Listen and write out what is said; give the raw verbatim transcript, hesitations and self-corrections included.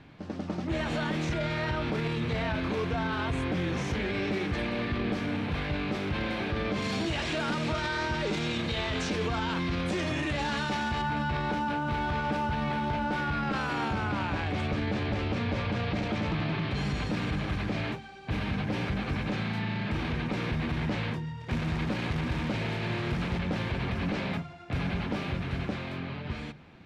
Незачем и некуда спешить, некого и нечего терять.